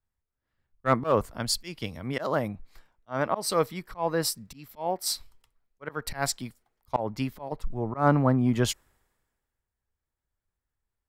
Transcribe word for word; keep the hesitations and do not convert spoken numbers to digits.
From both. I'm speaking. I'm yelling. Um, and also, if you call this defaults, whatever task you call default will run when you just